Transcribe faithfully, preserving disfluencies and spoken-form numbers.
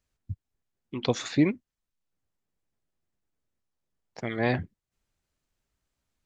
مطففين. تمام.